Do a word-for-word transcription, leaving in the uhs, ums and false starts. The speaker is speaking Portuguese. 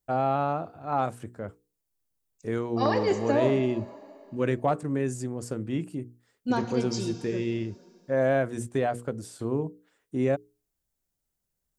A, a África. Olha Eu morei, só, morei quatro meses em Moçambique e não depois eu acredito. visitei, é, visitei a África do Sul.